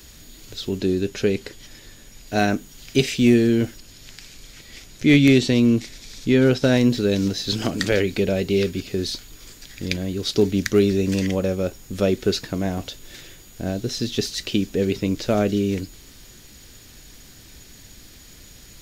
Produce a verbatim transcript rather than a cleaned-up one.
This will do the trick. Um, if you if you're using urethanes, then this is not a very good idea, because you know you'll still be breathing in whatever vapors come out. Uh, this is just to keep everything tidy and